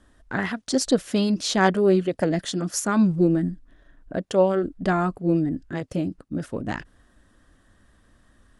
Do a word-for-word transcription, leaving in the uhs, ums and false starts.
I have just a faint, shadowy recollection of some woman, a tall, dark woman, I think, before that.